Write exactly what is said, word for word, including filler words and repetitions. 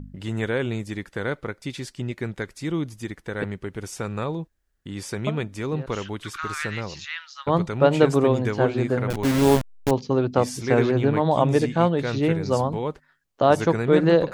Генеральные директора практически не контактируют с директорами по персоналу и самим отделом по работе с персоналом, а потому часто недовольны их работой. Исследование McKinsey и Conference Board закономерно